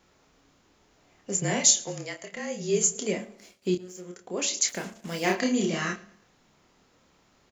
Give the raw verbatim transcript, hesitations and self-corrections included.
Знаешь, у меня такая есть ли. Ее зовут кошечка моя Камиля.